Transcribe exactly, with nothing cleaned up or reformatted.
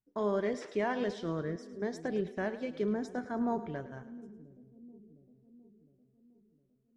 ώρες και άλλες ώρες μες στα λιθάρια και μες στα χαμόκλαδα.